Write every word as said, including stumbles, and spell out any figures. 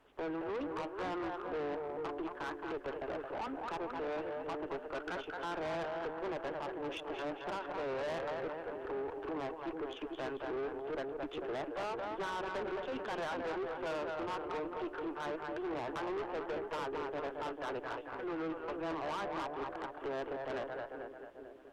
Noi avem o aplicație de telefon care se poate descărca și care se pune de fapt niște trasee pentru drumeții cât și pentru dureri bicicletă, iar pentru cei care au dorit să sunați un pic mai bine anumite detalii interesante ale castelului, avem o altă aplicație de telefon.